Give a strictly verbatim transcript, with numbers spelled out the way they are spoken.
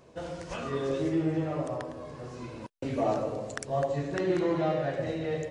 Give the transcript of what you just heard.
तो जितने भी लोग यहाँ बैठेंगे